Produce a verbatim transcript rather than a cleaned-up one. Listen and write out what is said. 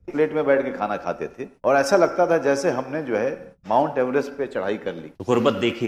Plate में बैठ के खाना खाते थे और ऐसा लगता था जैसे हमने जो है माउंट एवरेस्ट पे चढ़ाई कर ली। गुर्बत देखी